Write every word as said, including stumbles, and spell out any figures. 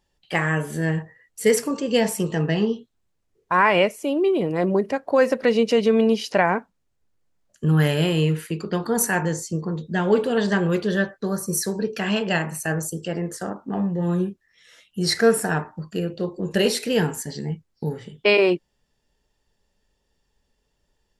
casa. Vocês contigo é assim também? Ah, é sim, menina. É muita coisa pra gente administrar. Não é? Eu fico tão cansada assim, quando dá oito horas da noite eu já tô assim sobrecarregada, sabe? Assim, querendo só tomar um banho e descansar, porque eu tô com três crianças, né, hoje. Ei,